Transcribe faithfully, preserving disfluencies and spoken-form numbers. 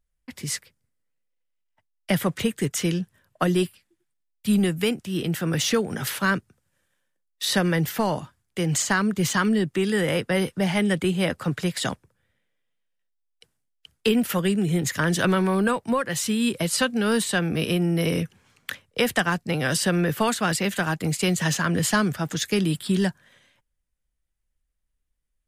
faktisk er forpligtet til at lægge de nødvendige informationer frem, så man får den samme, det samlede billede af, hvad, hvad handler det her kompleks om. Inden for rimelighedens grænse. Og man må, nå, må da sige, at sådan noget som en øh, efterretninger, som Forsvarets efterretningstjeneste har samlet sammen fra forskellige kilder,